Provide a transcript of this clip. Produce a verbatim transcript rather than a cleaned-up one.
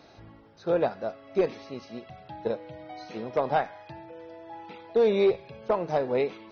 车辆的电子信息的使用状态。对于状态为